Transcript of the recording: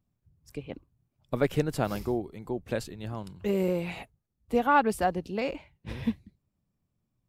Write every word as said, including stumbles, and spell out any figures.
skal hen. Og hvad kendetegner en god, en god plads inde i havnen? Øh, det er rart, hvis der er lidt lag.